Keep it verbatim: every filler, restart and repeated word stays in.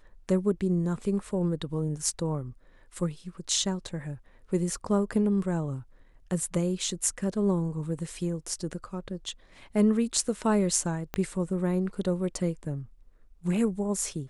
There would be nothing formidable in the storm, for he would shelter her with his cloak and umbrella, as they should scud along over the fields to the cottage, and reach the fireside before the rain could overtake them. Where was he?